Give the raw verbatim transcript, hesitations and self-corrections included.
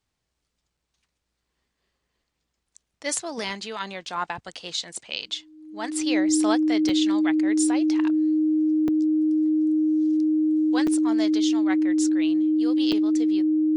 This will land you on your job applications page. Once here, select the Additional Records Site tab. Once on the Additional Records screen, you will be able to view